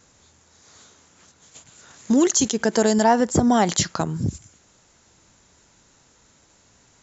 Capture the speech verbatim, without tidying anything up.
мультики которые нравятся мальчикам